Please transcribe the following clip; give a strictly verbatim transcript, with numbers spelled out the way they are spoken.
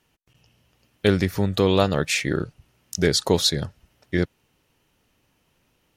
El difunto Lanarkshire, de Escocia, y de